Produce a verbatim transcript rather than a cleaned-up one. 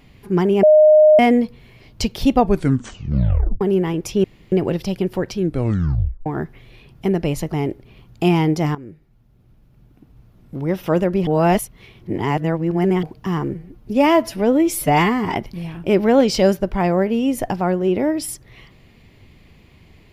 money in to keep up with them. twenty nineteen, and it would have taken fourteen billion more in the basic rent, and um, we're further behind. And there we went. Um, yeah, it's really sad. Yeah, it really shows the priorities of our leaders.